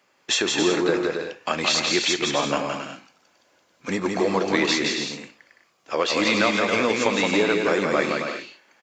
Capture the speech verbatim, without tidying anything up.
is 'n woorde aan die skeepsbemanning. Moenie bekommerd wees nie. Daar was hierdie nag 'n engel van die Here by my.